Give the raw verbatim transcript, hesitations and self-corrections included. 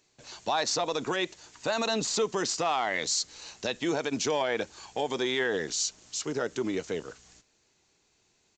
by some of the great feminine superstars that you have enjoyed over the years. Sweetheart, do me a favor.